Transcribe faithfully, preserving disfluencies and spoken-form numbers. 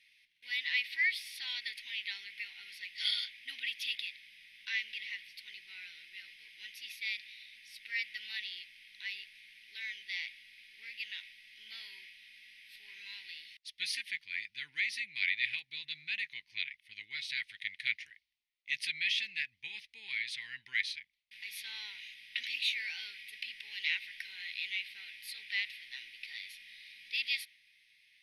When I first saw the twenty dollar bill, I was like, oh, nobody take it. I'm going to have the twenty dollar bill. But once he said, spread the money, I learned that we're going to mow for Mali. Specifically, they're raising money to help build a medical clinic for the West African country. It's a mission that both boys are embracing. I saw a picture of the people in Africa, and I felt so bad for them because they just